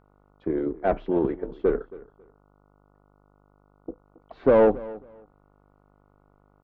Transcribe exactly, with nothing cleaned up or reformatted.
to absolutely consider. So